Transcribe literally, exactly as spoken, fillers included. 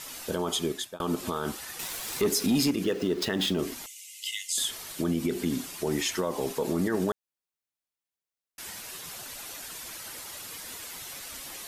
that I want you to expound upon. It's easy to get the attention of kids when you get beat or you struggle, but when you're winning,